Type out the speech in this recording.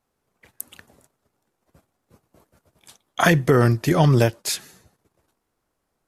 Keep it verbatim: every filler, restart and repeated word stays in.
I burned the omelette.